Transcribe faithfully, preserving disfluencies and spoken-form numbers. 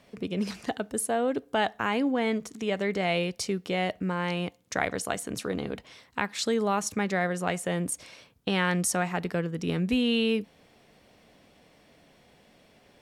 the beginning of the episode, but I went the other day to get my driver's license renewed. I actually lost my driver's license, and so I had to go to the D M V.